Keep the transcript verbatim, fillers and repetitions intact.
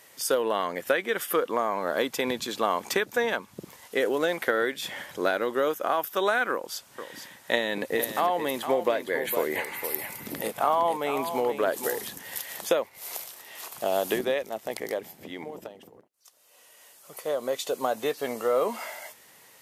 so long. If they get a foot long or eighteen inches long, tip them. It will encourage lateral growth off the laterals. And it and all it means all more blackberries, more blackberries for, you. for you. It all it means all more means blackberries. More. So, uh, do that, and I think I got a few more things for you. Okay, I mixed up my dip and grow.